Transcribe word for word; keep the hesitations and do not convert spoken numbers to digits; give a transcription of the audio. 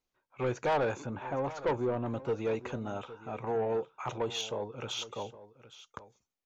Roedd Gareth yn hel atgofion am y dyddiau cynnar ar ôl arloesol yr ysgol.